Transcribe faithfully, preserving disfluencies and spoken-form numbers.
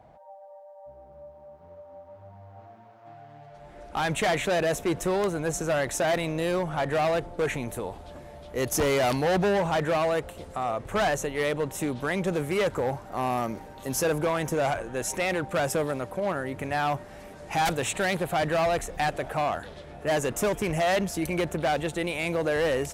I'm Chad Schlett, S P Tools, and this is our exciting new hydraulic bushing tool. It's a uh, mobile hydraulic uh, press that you're able to bring to the vehicle. Um, instead of going to the, the standard press over in the corner, you can now have the strength of hydraulics at the car. It has a tilting head, so you can get to about just any angle there is.